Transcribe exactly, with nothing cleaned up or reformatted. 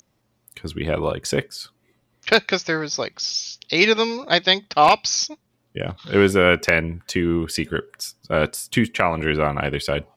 Because we had like six. Because there was like eight of them, I think, tops. Yeah, it was a uh, ten, two secrets, uh, two challengers on either side.